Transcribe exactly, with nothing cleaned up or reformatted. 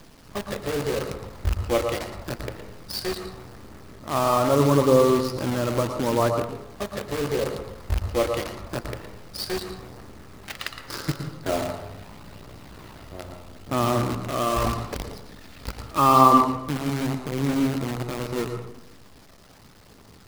Okay, very good. Working. Okay. Six. Uh, another one of those, and then a bunch more like it. Okay, very good. Working. Okay. Six. uh, um, um, um,